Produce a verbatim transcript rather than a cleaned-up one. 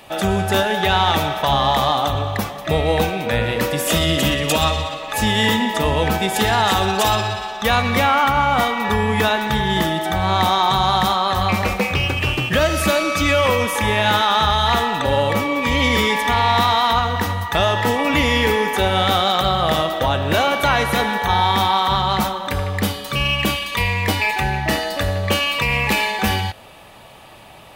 就这样放，梦寐的希望，心中的向往，样样如愿以偿。人生就像梦一场，何不留着欢乐在身旁。